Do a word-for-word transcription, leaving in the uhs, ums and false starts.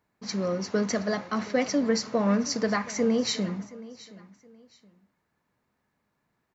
Individuals will develop a fatal response to the vaccination.